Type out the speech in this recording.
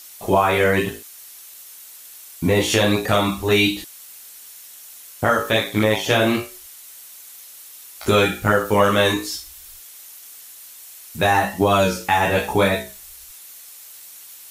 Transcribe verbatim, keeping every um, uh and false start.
acquired. Mission complete. Perfect mission. Good performance. That was adequate.